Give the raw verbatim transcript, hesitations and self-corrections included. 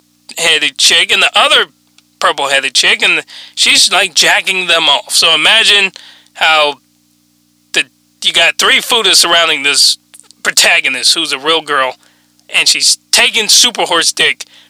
headed chick and the other purple headed chick, and she's like jacking them off. So imagine how the you got three fudas surrounding this protagonist who's a real girl, and she's taking Super Horse dick